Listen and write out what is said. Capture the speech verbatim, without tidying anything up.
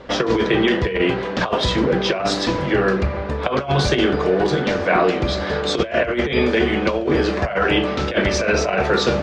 within your day helps you adjust your, I would almost say your goals and your values, so that everything that you know is a priority can be set aside for a certain